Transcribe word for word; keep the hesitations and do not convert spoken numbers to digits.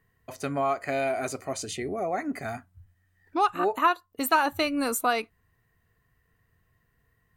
to mark her as a prostitute. Whoa, Anchor. What? what? How is that a thing that's like